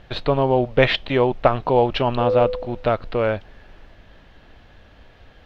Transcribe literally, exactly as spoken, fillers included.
stonovou beštiou tankovou, čo mám na zadku, tak to je